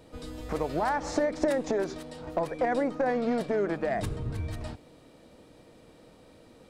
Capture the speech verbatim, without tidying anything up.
for the last six inches of everything you do today.